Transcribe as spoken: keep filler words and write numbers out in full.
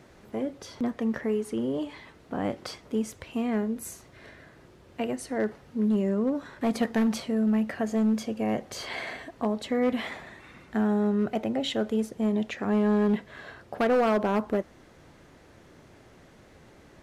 It nothing crazy, but these pants I guess are new. I took them to my cousin to get altered. um I think I showed these in a try on quite a while back, but